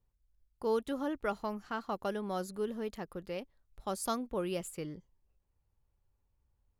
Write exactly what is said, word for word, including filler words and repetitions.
কৌতূহল প্ৰশংসা সকলো মচগুল হৈ থাকোঁতে ফচং পৰি আছিল